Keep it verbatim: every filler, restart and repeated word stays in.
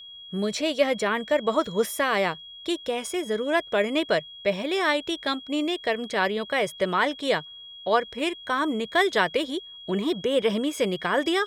मुझे यह जानकर बहुत गुस्सा आया कि कैसे ज़रूरत पड़ने पर पहले आई.टी. कंपनी ने कर्मचारियों का इस्तेमाल किया और फिर काम निकल जाते ही उन्हें बेरहमी से निकाल दिया।